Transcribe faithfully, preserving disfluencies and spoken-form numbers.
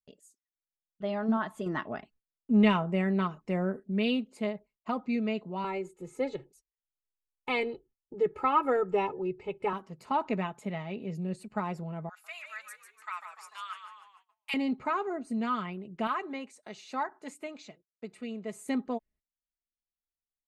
They are not seen that way. No, they're not. They're made to help you make wise decisions. And the proverb that we picked out to talk about today is, no surprise, one of our favorites, Proverbs nine. And in Proverbs nine, God makes a sharp distinction between the simple